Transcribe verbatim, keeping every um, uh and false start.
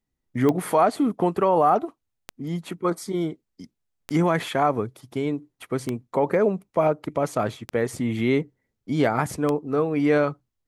Jogo fácil, controlado. E, tipo assim, e- eu achava que quem, tipo assim, qualquer um pa- que passasse de P S G e Arsenal não ia.